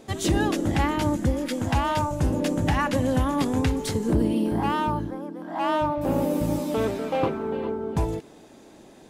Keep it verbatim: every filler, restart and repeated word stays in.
The truth out, baby, out. I belong to you. Out, baby, out.